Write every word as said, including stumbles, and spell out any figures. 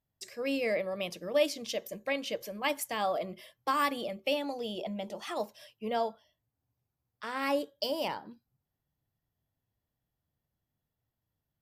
career and romantic relationships and friendships and lifestyle and body and family and mental health. You know, I am